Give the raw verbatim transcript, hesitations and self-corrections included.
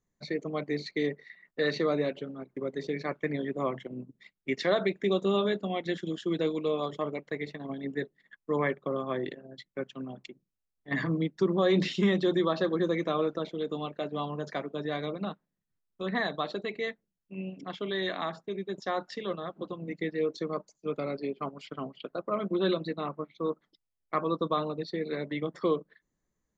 সে তোমার দেশকে আহ, সেবা দেওয়ার জন্য আর কি, বা দেশের স্বার্থে নিয়োজিত হওয়ার জন্য। এছাড়া ব্যক্তিগতভাবে তোমার যে সুযোগ সুবিধাগুলো সরকার থেকে সেনাবাহিনীদের প্রোভাইড করা হয় আহ, সেটার জন্য আর কি। আহ, মৃত্যুর ভয় নিয়ে যদি বাসায় বসে থাকি তাহলে তো আসলে তোমার কাজ বা আমার কাজ কারো কাজে আগাবে না। তো হ্যাঁ, বাসা থেকে উম, আসলে আসতে দিতে চাচ্ছিল না প্রথম দিকে, যে হচ্ছে ভাবছিল তারা যে সমস্যা সমস্যা। তারপর আমি বুঝাইলাম যে না, অবশ্য আপাতত বাংলাদেশের আহ, বিগত